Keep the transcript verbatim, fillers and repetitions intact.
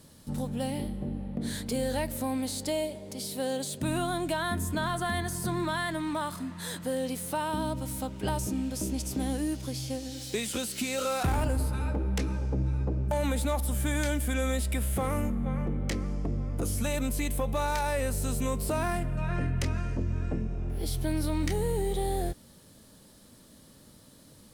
Problem. Direkt vor mir steht, ich will es spüren, ganz nah sein, es zu meinem machen. Will die Farbe verblassen, bis nichts mehr übrig ist. Ich riskiere alles, um mich noch zu fühlen, fühle mich gefangen. Das Leben zieht vorbei, es ist nur Zeit. Ich bin so müde.